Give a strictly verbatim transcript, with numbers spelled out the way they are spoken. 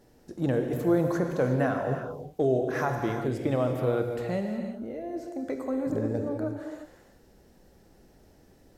You know, if we're in crypto now, or have been, because it's been around for ten years, I think Bitcoin is a little longer.